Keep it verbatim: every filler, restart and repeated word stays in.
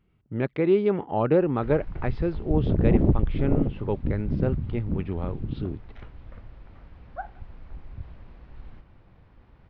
مےٚ کَرے یِم آرڈر مگر اَسہِ حظ اوس گرِ فنکشن سُہ گوٚو کینسل کینٛہہ وجوٗہو سۭتۍ